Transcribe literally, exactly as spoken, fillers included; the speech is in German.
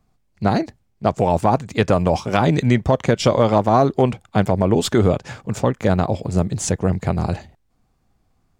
Nein? Na, worauf wartet ihr dann noch? Rein in den Podcatcher eurer Wahl und einfach mal losgehört. Und folgt gerne auch unserem Instagram-Kanal.